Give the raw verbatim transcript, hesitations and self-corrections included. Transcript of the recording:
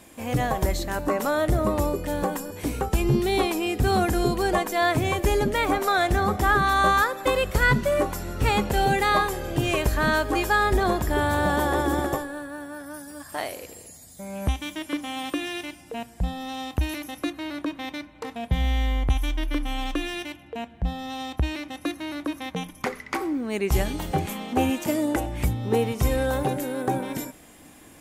गहरा नशा पैमानों का, इनमें ही तो डूबना चाहे दिल मेहमानों का। तेरी खातिर है तोड़ा ये ख्वाब दीवानों का। है मेरी जान, मेरी जान, मेरी जान।